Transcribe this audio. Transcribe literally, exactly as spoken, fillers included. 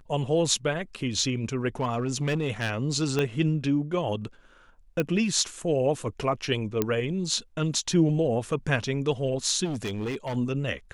On horseback he seemed to require as many hands as a Hindu god, at least four for clutching the reins, and two more for patting the horse soothingly on the neck.